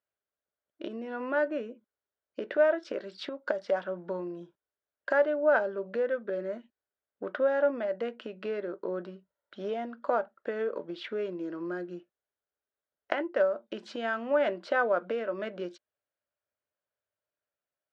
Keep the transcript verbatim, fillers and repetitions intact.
I nino magi itwero cito icuk ka cato bongi kadi war lugedo bene otwero medde ki gedo odi pien kot pe obicwe i nino magi ento i ceng angwen ca wabito me dyeci